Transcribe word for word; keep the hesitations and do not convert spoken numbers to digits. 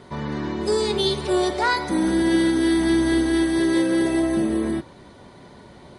海深く